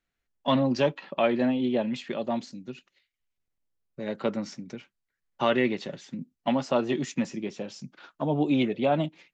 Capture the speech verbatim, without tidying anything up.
Anılacak, ailene iyi gelmiş bir adamsındır veya kadınsındır. Tarihe geçersin ama sadece üç nesil geçersin. Ama bu iyidir. Yani